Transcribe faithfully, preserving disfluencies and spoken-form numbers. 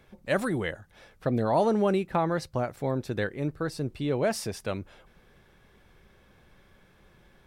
everywhere, from their all-in-one e-commerce platform to their in-person P O S system.